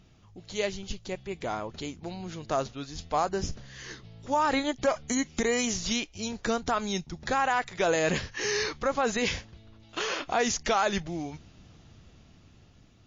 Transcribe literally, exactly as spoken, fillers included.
o que a gente quer pegar, ok? Vamos juntar as duas espadas. quarenta e três de encantamento. Caraca, galera. Pra fazer a Excalibur